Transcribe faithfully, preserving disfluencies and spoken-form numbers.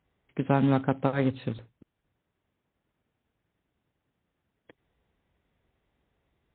Güzel mülakatlar geçirdim.